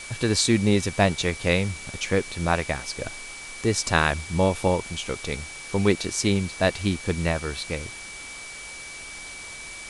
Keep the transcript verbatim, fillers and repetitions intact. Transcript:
After the Sudanese adventure came a trip to Madagascar, this time more fort constructing, from which it seemed that he could never escape.